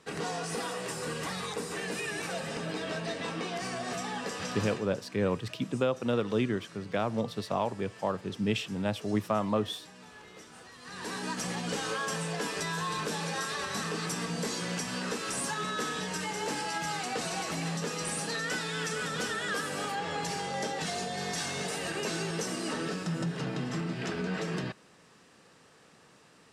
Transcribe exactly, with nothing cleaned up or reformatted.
To help with that scale, just keep developing other leaders, because God wants us all to be a part of His mission, and that's where we find most.